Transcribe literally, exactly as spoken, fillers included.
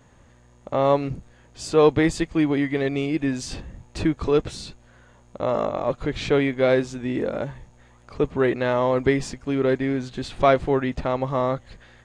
Um, so basically what you're going to need is two clips. Uh, I'll quick show you guys the uh, clip right now, and basically what I do is just five forty Tomahawk,